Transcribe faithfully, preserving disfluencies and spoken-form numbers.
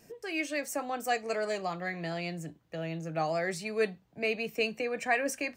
So usually if someone's like literally laundering millions and billions of dollars, you would maybe think they would try to escape